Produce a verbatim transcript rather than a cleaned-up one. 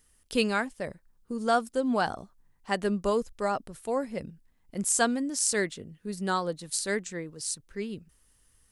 King Arthur, who loved them well, had them both brought before him, and summoned the surgeon whose knowledge of surgery was supreme.